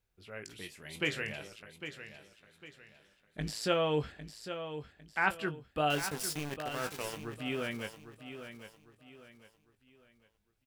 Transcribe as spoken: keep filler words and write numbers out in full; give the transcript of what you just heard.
right? Space Ranger. Space Ranger. Yes. That's right. Space Ranger. Yes. That's right. Space Ranger. And so, and so, and so after Buzz after has seen the commercial revealing that, revealing that, revealing that, revealing that.